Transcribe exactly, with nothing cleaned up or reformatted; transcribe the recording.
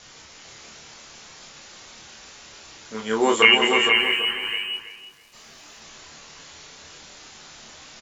У него забыл.